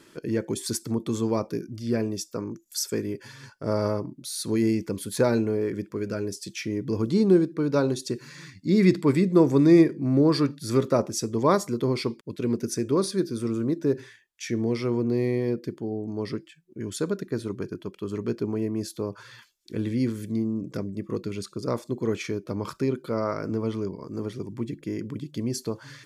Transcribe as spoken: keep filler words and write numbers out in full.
якось систематизувати діяльність там в сфері е, своєї там соціальної відповідальності чи благодійної відповідальності. І, відповідно, вони можуть звертатися до вас для того, щоб отримати цей досвід і зрозуміти, чи може вони, типу, можуть і у себе таке зробити. Тобто зробити моє місто Львів, там Дніпро, ти вже сказав, ну, коротше, там Ахтирка, неважливо, неважливо, будь-яке, будь-яке місто,